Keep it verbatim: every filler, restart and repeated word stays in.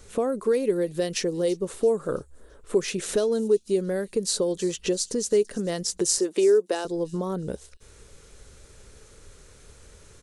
Far greater adventure lay before her, for she fell in with the American soldiers just as they commenced the severe Battle of Monmouth.